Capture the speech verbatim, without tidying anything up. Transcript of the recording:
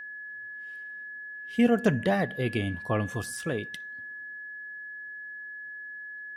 Here are the Dad Again column for Slate.